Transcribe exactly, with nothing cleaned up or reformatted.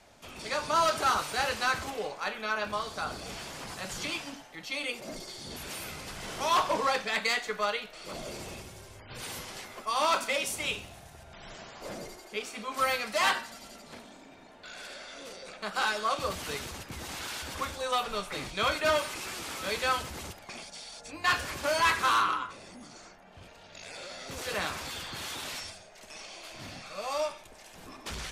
They got Molotovs. That is not cool. I do not have Molotovs. That's cheating. You're cheating. Oh, right back at you, buddy. Oh, tasty. Tasty boomerang of death. I love those things. Quickly loving those things. No, you don't. No, you don't. Nutcracker. Sit down. Oh.